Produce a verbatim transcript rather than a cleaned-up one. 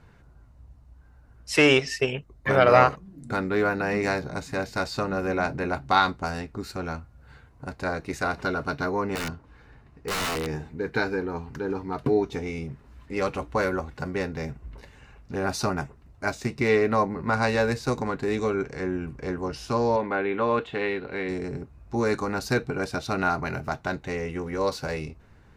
Sí, sí, es verdad. Cuando, cuando iban ahí a- hacia esa zona de, la, de las Pampas, incluso la, hasta quizás hasta la Patagonia, eh, detrás de los, de los mapuches y, y otros pueblos también de, de la zona. Así que no, más allá de eso, como te digo, el, el, el Bolsón, Bariloche, eh, pude conocer, pero esa zona, bueno, es bastante lluviosa y,